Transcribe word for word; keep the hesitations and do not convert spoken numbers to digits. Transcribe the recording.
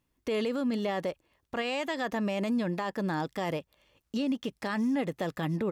തെളിവുമില്ലാതെ പ്രേതകഥ മെനഞ്ഞുണ്ടാക്കുന്ന ആൾക്കാരെ എനിക്ക് കണ്ണെടുത്താൽ കണ്ടു.